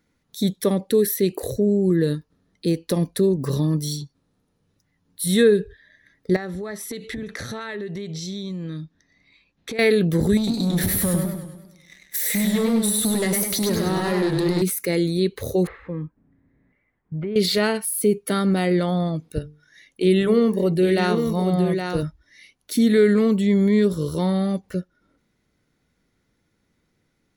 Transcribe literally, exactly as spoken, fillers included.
qui tantôt s'écroule et tantôt grandit. Dieu, la voix sépulcrale des djinns, quel bruit ils font, fuyons sous la spirale de l'escalier profond. Déjà s'éteint ma lampe, et l'ombre de et la rampe de la... qui le long du mur rampe,